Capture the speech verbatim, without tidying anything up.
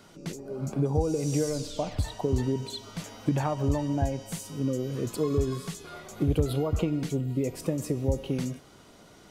the whole endurance part, because we'd, we'd have long nights, you know, it's always, if it was working, it would be extensive working.